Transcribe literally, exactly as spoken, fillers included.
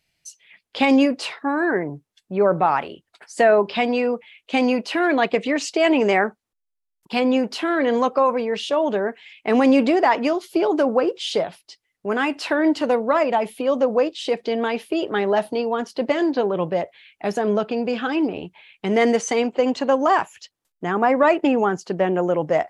Can you turn your body? So can you, can you turn, like if you're standing there, can you turn and look over your shoulder? And when you do that, you'll feel the weight shift. When I turn to the right, I feel the weight shift in my feet. My left knee wants to bend a little bit as I'm looking behind me. And then the same thing to the left. Now my right knee wants to bend a little bit.